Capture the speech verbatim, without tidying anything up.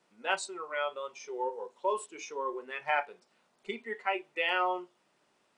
messing around on shore or close to shore when that happens. Keep your kite down